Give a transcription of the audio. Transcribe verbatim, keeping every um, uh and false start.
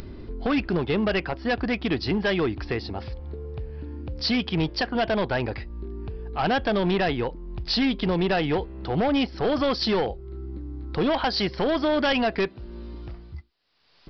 保育の現場で活躍できる人材を育成します。地域密着型の大学、あなたの未来を、地域の未来を共に創造しよう。豊橋創造大学。